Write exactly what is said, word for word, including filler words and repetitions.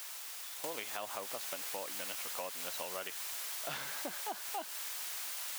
Holy hell, how have I spent forty minutes recording this already?